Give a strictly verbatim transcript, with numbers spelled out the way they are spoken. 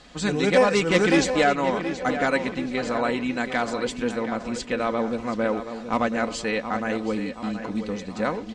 Senti, què va dir que Cristiano, encara que tingués a l'Airina a casa a les tres del matí, es quedava al Bernabéu a banyar-se en aigua i cubitos de gel?